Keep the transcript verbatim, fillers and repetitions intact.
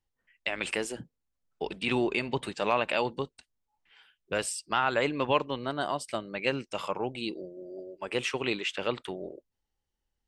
اعمل كذا، واديله انبوت ويطلع لك اوتبوت. بس مع العلم برضو ان انا اصلا مجال تخرجي ومجال شغلي اللي اشتغلته